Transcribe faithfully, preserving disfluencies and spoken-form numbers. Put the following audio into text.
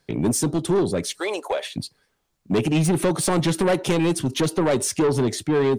Then simple tools like screening questions. Make it easy to focus on just the right candidates with just the right skills and experience.